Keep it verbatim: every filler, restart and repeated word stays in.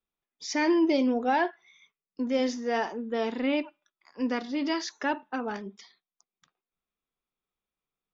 S'han d'enugar des de darrere cap avant.